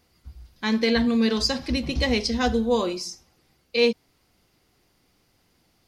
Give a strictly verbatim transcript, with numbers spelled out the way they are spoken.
Ante las numerosas críticas hechas a Du Bois, este